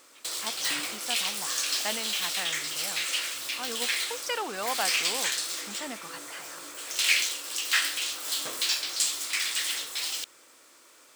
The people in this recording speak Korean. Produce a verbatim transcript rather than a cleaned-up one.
같이 있어달라 라는 가사였는데요. 아, 요거 통째로 외워봐도 괜찮을 것 같아요.